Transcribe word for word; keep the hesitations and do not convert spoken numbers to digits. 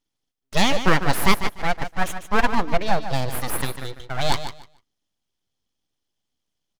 GamePod was set up for the first portable video game system in Korea.